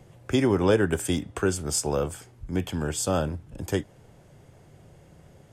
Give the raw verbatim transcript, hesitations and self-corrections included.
Peter would later defeat Przemysław, Mutimir's son, and take